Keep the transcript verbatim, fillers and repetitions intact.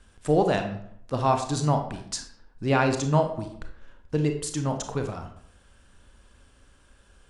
For them the heart does not beat, the eyes do not weep, the lips do not quiver.